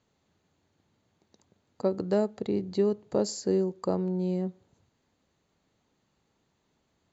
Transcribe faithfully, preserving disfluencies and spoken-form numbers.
когда придет посылка мне